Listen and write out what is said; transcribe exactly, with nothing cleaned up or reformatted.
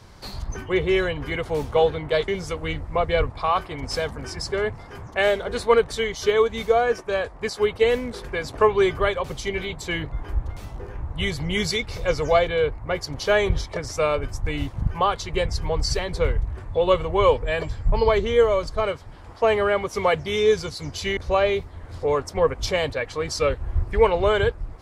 We're here in beautiful Golden Gate that we might be able to park in San Francisco, and I just wanted to share with you guys that this weekend there's probably a great opportunity to use music as a way to make some change, because uh, it's the March Against Monsanto all over the world. And on the way here I was kind of playing around with some ideas of some tune play, or it's more of a chant actually, so if you want to learn it,